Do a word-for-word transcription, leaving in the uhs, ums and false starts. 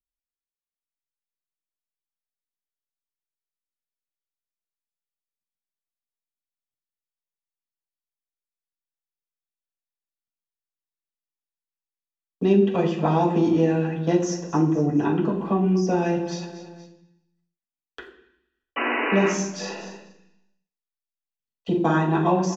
Nehmt euch wahr, wie ihr jetzt am Boden angekommen seid. Lasst die Beine aus.